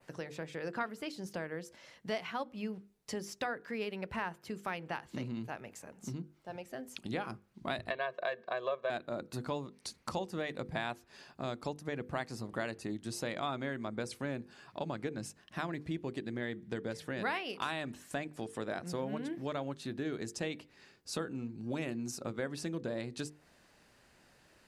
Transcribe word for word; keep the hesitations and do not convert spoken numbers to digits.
the clear structure, the conversation starters that help you to start creating a path to find that thing. Mm-hmm. If that makes sense. Mm-hmm. That makes sense? Yeah. Right. And I, I, I love that. Uh, to, cul- to cultivate a path, uh, cultivate a practice of gratitude. Just say, oh, I married my best friend. Oh, my goodness. How many people get to marry their best friend? Right. I am thankful for that. Mm-hmm. So I want you, what I want you to do is take certain wins of every single day, just